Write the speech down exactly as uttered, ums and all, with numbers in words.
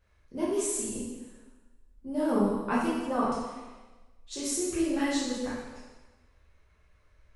Let me see. No, I think not. She simply mentioned the fact.